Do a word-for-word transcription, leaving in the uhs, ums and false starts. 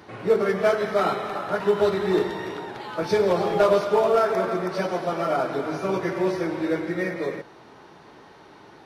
Io trent'anni fa, anche un po' di più, facevo, andavo a scuola e ho cominciato a fare la radio, pensavo che fosse un divertimento.